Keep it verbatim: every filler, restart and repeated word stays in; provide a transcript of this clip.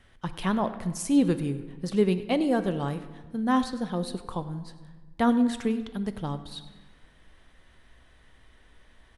I cannot conceive of you as living any other life than that of the House of Commons, Downing Street and the clubs.